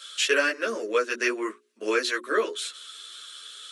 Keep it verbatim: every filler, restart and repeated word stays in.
should I know whether they were boys or girls?